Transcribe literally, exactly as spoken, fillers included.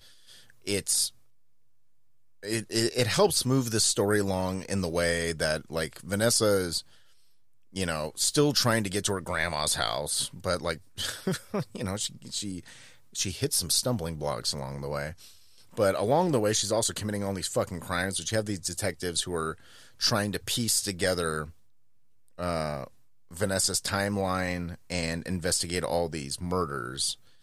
it's it, it it helps move the story along in the way that, like, Vanessa is, you know, still trying to get to her grandma's house, but, like, you know, she she she hits some stumbling blocks along the way. But along the way, she's also committing all these fucking crimes, which you have these detectives who are trying to piece together uh, Vanessa's timeline and investigate all these murders.